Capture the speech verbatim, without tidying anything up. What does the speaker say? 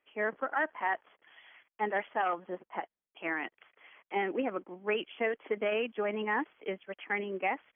care for our pets and ourselves as pet parents. And we have a great show today. Joining us is returning guest